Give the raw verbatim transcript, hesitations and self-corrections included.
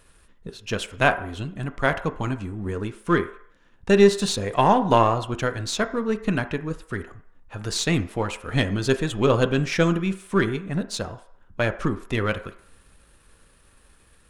is just for that reason, in a practical point of view, really free. That is to say, all laws which are inseparably connected with freedom have the same force for him as if his will had been shown to be free in itself by a proof theoretically.